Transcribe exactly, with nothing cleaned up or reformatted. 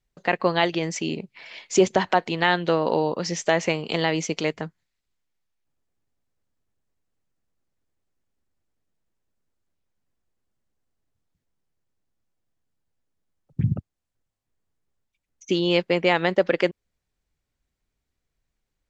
tocar con alguien si, si estás patinando o, o si estás en, en la bicicleta. Sí, efectivamente, porque